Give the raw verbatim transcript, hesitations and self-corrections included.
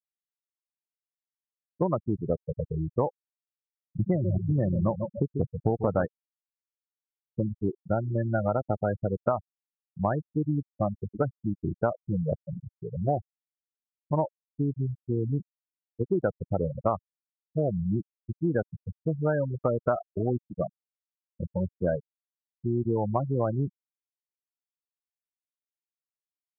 どんな地域だったかというと、にせんはちねんのテキサス工科大、先日残念ながら他界されたマイク・リース監督が率いていたチームだったんですけれども、そのシーズン中に得意だった彼らが、ホームに得意だった接戦試合を迎えた大一番。この試合、終了間際に